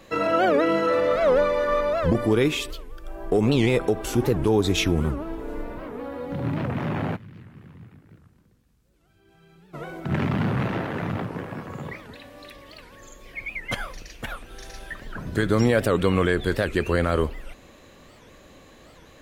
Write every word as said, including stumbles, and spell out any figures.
București, o mie opt sute douăzeci și unu. Pe domnia ta, domnule Petrache Poenaru,